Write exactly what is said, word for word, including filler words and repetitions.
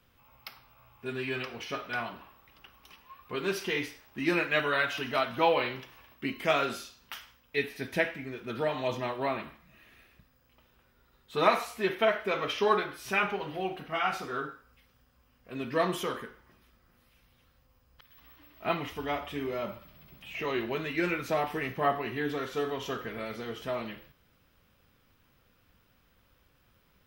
then the unit will shut down. But in this case, the unit never actually got going because it's detecting that the drum was not running. So that's the effect of a shorted sample and hold capacitor in the drum circuit. I almost forgot to uh, show you. When the unit is operating properly, here's our servo circuit, as I was telling you.